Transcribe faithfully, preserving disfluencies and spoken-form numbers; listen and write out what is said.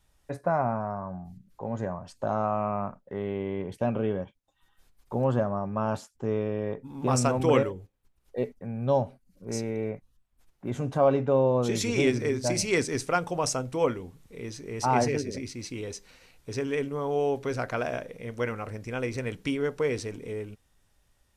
Está, ¿cómo se llama? Está, eh, está en River. ¿Cómo se llama? Más te- tiene un nombre. Mazatolo. eh, no, eh, es un chavalito de Sí, sí, dieciséis, es, es- diecisiete sí, años. sí, es, es Franco Mastantuono. Es, es, Ah, es es ese, sí, ese. sí, sí, es. Es el, el nuevo, pues acá, la- eh, bueno, en Argentina le dicen el pibe, pues, el, el